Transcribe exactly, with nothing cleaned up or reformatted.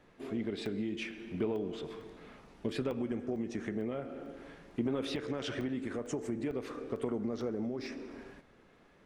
Игорь Сергеевич Белоусов. Мы всегда будем помнить их имена, имена всех наших великих отцов и дедов, которые умножали мощь